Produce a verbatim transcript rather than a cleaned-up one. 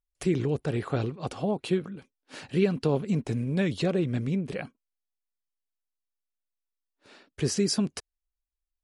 Tillåta dig själv att ha kul. Rent av inte nöja dig med mindre. Precis som